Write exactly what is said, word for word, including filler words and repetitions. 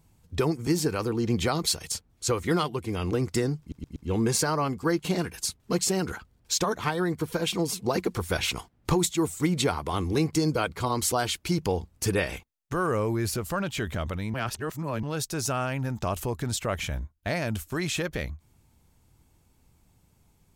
don't visit other leading job sites. So if you're not looking on LinkedIn, you'll miss out on great candidates like Sandra. Start hiring professionals like a professional. Post your free job on linkedin.com slash people today. Burrow is a furniture company, master of timeless design and thoughtful construction, and free shipping.